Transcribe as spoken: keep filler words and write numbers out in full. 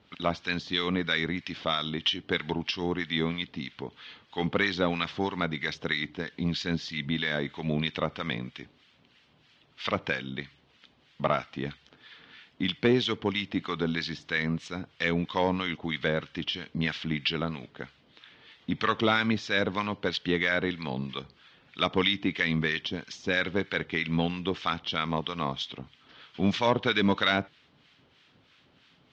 l'astensione dai riti fallici per bruciori di ogni tipo, compresa una forma di gastrite insensibile ai comuni trattamenti. Fratelli, Bratia, il peso politico dell'esistenza è un cono il cui vertice mi affligge la nuca. I proclami servono per spiegare il mondo, la politica invece serve perché il mondo faccia a modo nostro. Un forte democratico